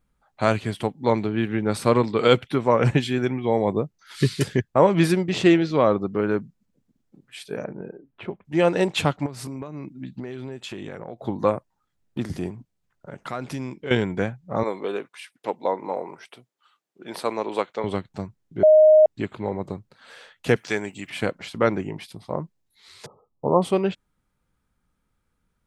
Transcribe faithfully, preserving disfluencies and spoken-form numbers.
Herkes toplandı, birbirine sarıldı, öptü falan öyle şeylerimiz olmadı. Ama bizim bir şeyimiz vardı böyle işte yani çok dünyanın en çakmasından bir mezuniyet şeyi yani okulda bildiğin. Yani kantin önünde anladın mı? Böyle küçük bir toplanma olmuştu. İnsanlar uzaktan uzaktan bir yakın olmadan keplerini giyip şey yapmıştı. Ben de giymiştim falan. Ondan sonra